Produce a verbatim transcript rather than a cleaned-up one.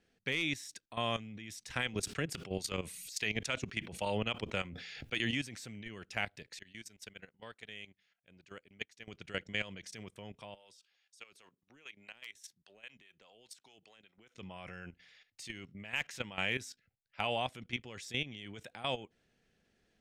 based on these timeless principles of staying in touch with people, following up with them, but you're using some newer tactics. You're using some internet marketing and the direct, mixed in with the direct mail, mixed in with phone calls. So it's a really nice blended, the old school blended with the modern, to maximize how often people are seeing you without